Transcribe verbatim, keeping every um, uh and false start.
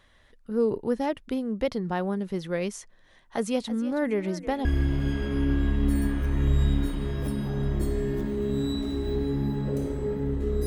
who, without being bitten by one of his race, has yet has murdered yet his benefactor.